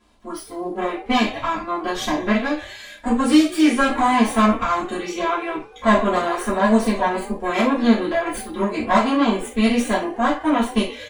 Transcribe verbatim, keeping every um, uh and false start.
U slovu broj pet Arnolda Schoenberga, kompoziciji za koje je sam autor izjavio: komponovao sam ovu simfonijsku poemu hiljadu devetsto druge. godine, inspirisan u potpunosti